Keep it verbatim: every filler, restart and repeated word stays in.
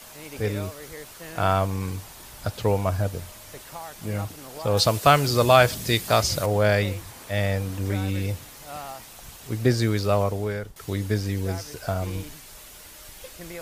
till um, a trauma happen. Yeah. So sometimes the life take us away, and we we busy with our work. We busy with um,